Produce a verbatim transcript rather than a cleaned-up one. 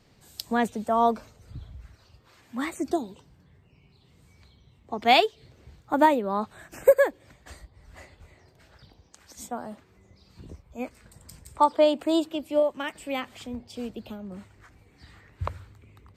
Where's the dog? Where's the dog? Poppy? Oh, there you are. So, yeah. Poppy, please give your match reaction to the camera.